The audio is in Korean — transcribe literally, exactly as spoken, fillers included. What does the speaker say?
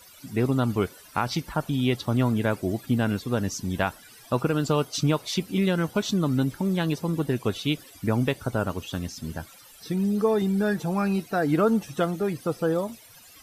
내로남불 아시타비의 전형이라고 비난을 쏟아냈습니다. 어, 그러면서 징역 십일 년을 훨씬 넘는 형량이 선고될 것이 명백하다라고 주장했습니다. 증거인멸 정황이 있다, 이런 주장도 있었어요?